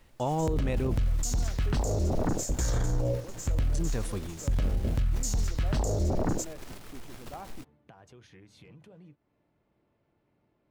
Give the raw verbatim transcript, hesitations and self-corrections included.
All meadow center for you. 打球时旋转力。